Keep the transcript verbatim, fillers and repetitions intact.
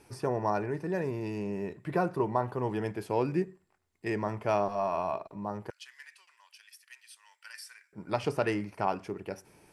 Siamo male, noi italiani più che altro mancano ovviamente soldi e manca, manca, cioè me ne torno, cioè gli stipendi sono per essere, lascia stare il calcio perché